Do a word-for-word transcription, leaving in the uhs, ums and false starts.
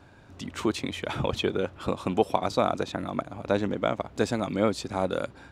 抵触情绪啊，我觉得很很不划算啊，在香港买的话，但是没办法，在香港没有其他的